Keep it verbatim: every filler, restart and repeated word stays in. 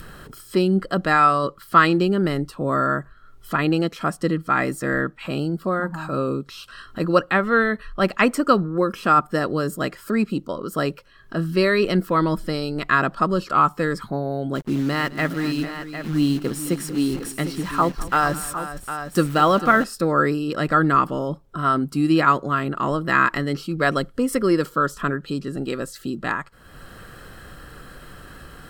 think about finding a mentor, finding a trusted advisor, paying for a coach, like whatever. Like I took a workshop that was like three people. It was like a very informal thing at a published author's home. Like we met every week. It was six weeks. And she helped us develop our story, like our novel, um, do the outline, all of that. And then she read like basically the first hundred pages and gave us feedback.